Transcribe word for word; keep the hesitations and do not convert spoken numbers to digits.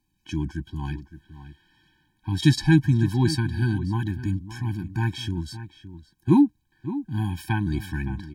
George replied. I was just hoping the voice I'd heard might have been Private Bagshaw's. Who? Ah, family friend.